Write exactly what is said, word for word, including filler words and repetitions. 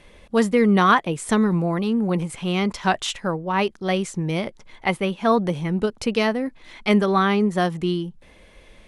Was there not a summer morning when his hand touched her white lace mitt as they held the hymn book together, and the lines of the